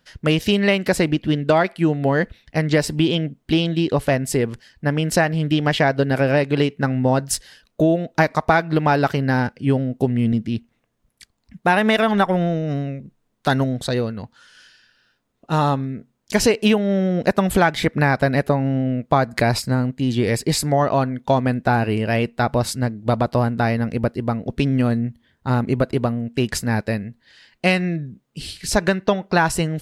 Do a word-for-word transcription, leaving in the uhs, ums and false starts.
May thin line kasi between dark humor and just being plainly offensive na minsan hindi masyado nare-regulate ng mods kung ay, kapag lumalaki na yung community. Para meron akong tanong sa'yo, no? Um, kasi yung itong flagship natin, itong podcast ng T G S is more on commentary, right? Tapos nagbabatuhan tayo ng iba't ibang opinion, um, iba't ibang takes natin. And sa gantong klaseng